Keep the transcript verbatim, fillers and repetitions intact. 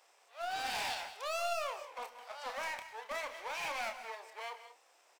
That's a wrap. We're done. Wow, that feels good.